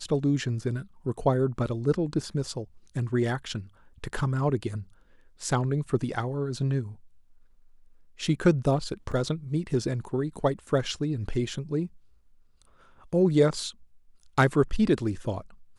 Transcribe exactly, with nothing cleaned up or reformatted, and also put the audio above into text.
illusions in it required but a little dismissal and reaction to come out again, sounding for the hour as anew. She could thus at present meet his enquiry quite freshly and patiently. "Oh, yes, I've repeatedly thought,